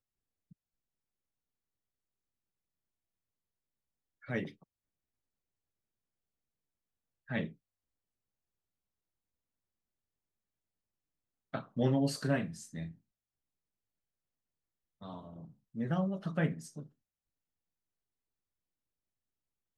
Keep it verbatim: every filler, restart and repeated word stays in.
はい。はい。あ、物も少ないんですね。ああ、値段は高いんですか？